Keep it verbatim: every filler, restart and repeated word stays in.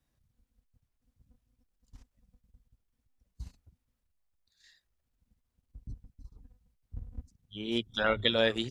Y claro que lo he